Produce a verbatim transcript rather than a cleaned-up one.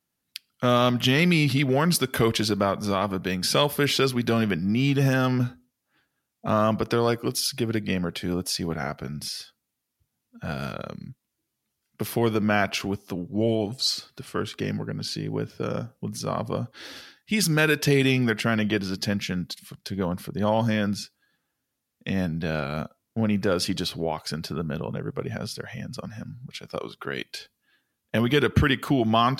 Um, Jamie, he warns the coaches about Zava being selfish, says we don't even need him. Um, but they're like, let's give it a game or two. Let's see what happens. Um, before the match with the Wolves, the first game we're going to see with uh, with Zava. He's meditating. They're trying to get his attention to, to go in for the all hands. And uh, when he does, he just walks into the middle and everybody has their hands on him, which I thought was great. And we get a pretty cool montage